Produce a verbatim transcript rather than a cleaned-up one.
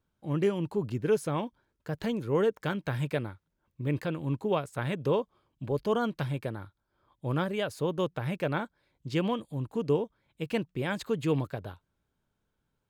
ᱚᱸᱰᱮ ᱩᱱᱠᱩ ᱜᱤᱫᱽᱨᱟᱹ ᱥᱟᱶ ᱠᱟᱛᱷᱟᱧ ᱨᱚᱲᱮᱫ ᱠᱟᱱ ᱛᱟᱦᱮᱠᱟᱱᱟ ᱢᱮᱱᱠᱷᱟᱱ ᱩᱱᱠᱩᱣᱟᱜ ᱥᱟᱸᱦᱮᱫ ᱫᱚ ᱵᱚᱛᱚᱨᱟᱱ ᱛᱟᱦᱮᱸ ᱠᱟᱱᱟ ᱾ ᱚᱱᱟ ᱨᱮᱭᱟᱜ ᱥᱚ ᱫᱚ ᱛᱟᱦᱮᱸ ᱠᱟᱱᱟ ᱡᱮᱢᱚᱱ ᱩᱱᱠᱩ ᱫᱚ ᱮᱠᱮᱱ ᱯᱮᱸᱭᱟᱡ ᱠᱚ ᱡᱚᱢ ᱟᱠᱟᱫᱟ ᱾